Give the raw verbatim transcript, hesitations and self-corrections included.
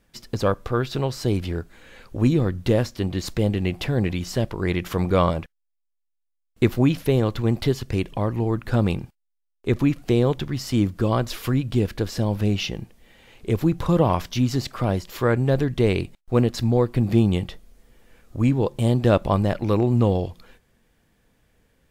as our personal Savior, we are destined to spend an eternity separated from God. If we fail to anticipate our Lord coming, if we fail to receive God's free gift of salvation, if we put off Jesus Christ for another day when it's more convenient, we will end up on that little knoll